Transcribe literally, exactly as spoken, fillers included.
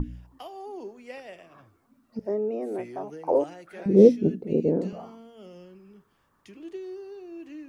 Oh yeah. Feeling like I should be done.